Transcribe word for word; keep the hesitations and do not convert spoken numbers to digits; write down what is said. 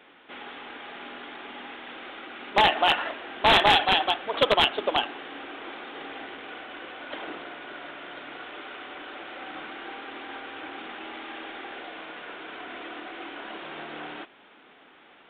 前前前前前前もうちょっと前ちょっと前。